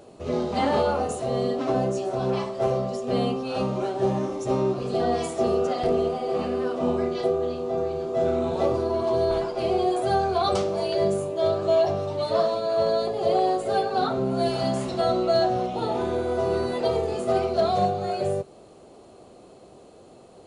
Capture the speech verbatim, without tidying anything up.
Now I spend my time just making rhymes with yesterday. One is the loneliest number. One is the loneliest number. One is the loneliest.